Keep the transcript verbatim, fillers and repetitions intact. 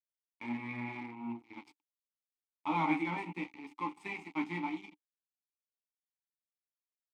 Ehm, allora praticamente, ehm, Scorsese faceva i